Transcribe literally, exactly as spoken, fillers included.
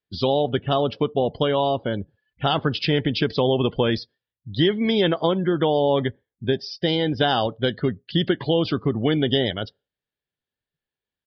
resolve the college football playoff and conference championships all over the place. Give me an underdog that stands out, that could keep it close or could win the game. That's